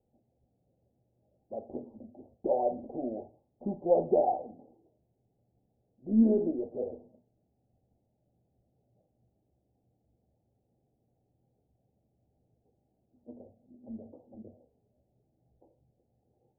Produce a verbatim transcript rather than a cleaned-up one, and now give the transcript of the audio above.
My technique is starting to too far down. Do you hear me, friend? Okay, I'm done. I'm done.